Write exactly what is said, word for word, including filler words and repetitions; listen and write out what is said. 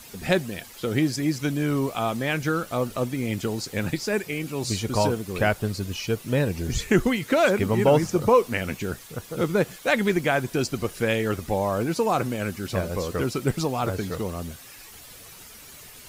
the head man. So he's he's the new uh, manager of, of the Angels. And I said Angels we should specifically. Call captains of the ship managers. We could. Give them you both. Know, he's the boat manager. That could be the guy that does the buffet or the bar. There's a lot of managers yeah, on the boat. True. There's a, there's a lot of that's things true. going on there.